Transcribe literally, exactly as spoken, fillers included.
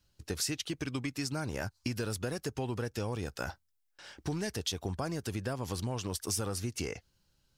всички придобити знания и да разберете по-добре теорията. Помнете, че компанията ви дава възможност за развитие.